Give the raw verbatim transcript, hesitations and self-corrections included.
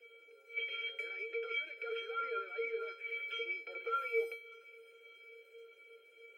en las instituciones carcelarias de la isla, sin importar